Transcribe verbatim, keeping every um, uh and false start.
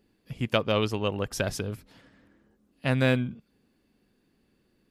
he thought that was a little excessive. And then